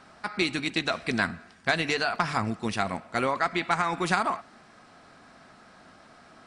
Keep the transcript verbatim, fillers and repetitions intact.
kafir itu kita tidak kenang. Kerana dia tak faham hukum syarak. Kalau orang kafir faham hukum syarak,